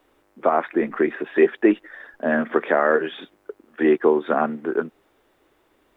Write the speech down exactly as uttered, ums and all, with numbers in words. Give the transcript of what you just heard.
vastly increase the safety um, for cars, vehicles and, and